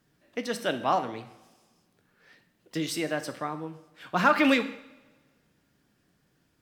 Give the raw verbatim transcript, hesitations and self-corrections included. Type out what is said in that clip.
It just doesn't bother me. Do you see that that's a problem? Well, how can we...